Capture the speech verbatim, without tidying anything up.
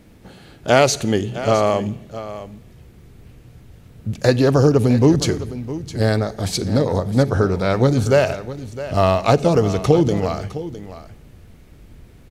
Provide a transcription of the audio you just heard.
asked me, um, had you ever heard of Ubuntu? And I said, no, I've never heard of that. What is that? Uh, I thought it was a clothing line.